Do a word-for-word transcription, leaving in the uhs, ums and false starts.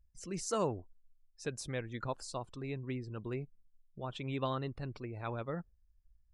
"Precisely so," said Smerdyakov softly and reasonably, watching Ivan intently, however.